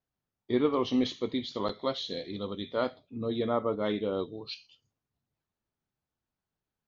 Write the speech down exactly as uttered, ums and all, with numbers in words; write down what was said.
Era dels més petits de la classe i, la veritat, no hi anava gaire a gust.